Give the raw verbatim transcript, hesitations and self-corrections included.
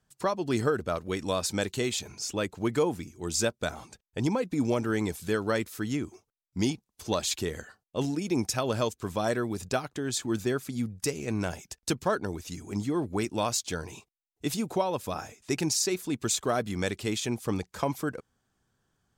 You've probably heard about weight loss medications like Wegovy or Zepbound, and you might be wondering if they're right for you. Meet PlushCare, a leading telehealth provider with doctors who are there for you day and night to partner with you in your weight loss journey. If you qualify, they can safely prescribe you medication from the comfort of